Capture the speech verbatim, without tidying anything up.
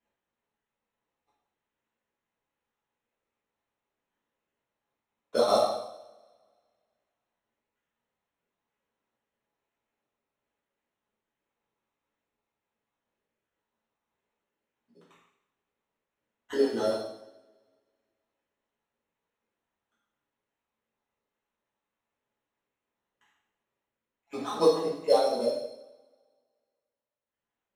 Tudo potencial, né?